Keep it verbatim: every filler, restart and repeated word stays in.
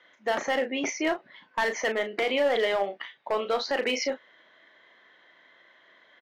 Da servicio al Cementerio de León, con dos servicios